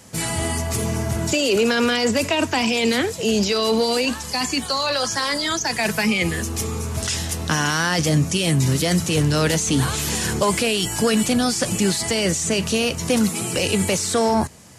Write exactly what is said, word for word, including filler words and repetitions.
Sí, mi mamá es de Cartagena y yo voy casi todos los años a Cartagena. Ah, ya entiendo, ya entiendo, ahora sí. Ok, cuéntenos de usted. Sé que te empezó